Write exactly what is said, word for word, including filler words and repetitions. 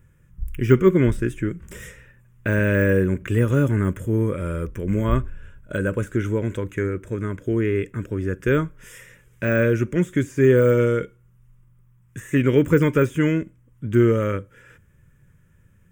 Je peux commencer si tu veux. Euh, donc l'erreur en impro, euh, pour moi, euh, d'après ce que je vois en tant que prof d'impro et improvisateur, euh, je pense que c'est, euh, c'est une représentation de... Euh,